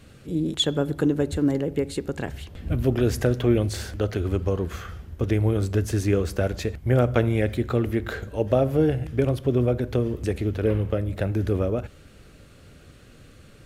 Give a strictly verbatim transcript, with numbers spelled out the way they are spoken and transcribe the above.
i trzeba wykonywać ją najlepiej, jak się potrafi. W ogóle startując do tych wyborów, podejmując decyzję o starcie, miała Pani jakiekolwiek obawy, biorąc pod uwagę to, z jakiego terenu Pani kandydowała?